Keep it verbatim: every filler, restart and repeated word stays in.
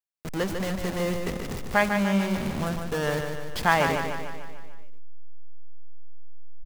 listening to this, is pregnant, wants to try it.